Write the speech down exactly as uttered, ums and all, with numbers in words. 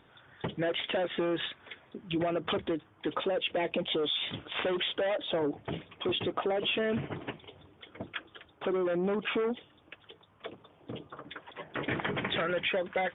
Next test is you want to put the, the clutch back into safe start. So push the clutch in, put it in neutral, turn the truck back